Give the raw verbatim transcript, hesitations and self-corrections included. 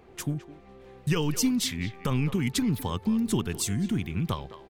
初，要坚持党对政法工作的绝对领导，